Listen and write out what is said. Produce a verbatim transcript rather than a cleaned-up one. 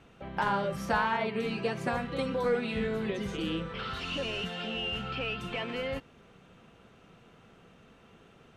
Outside, we got something for you to see. Take me, take them this.